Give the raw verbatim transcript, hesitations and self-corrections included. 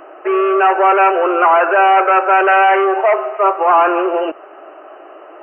الذين ظلموا العذاب فلا يخفف عنهم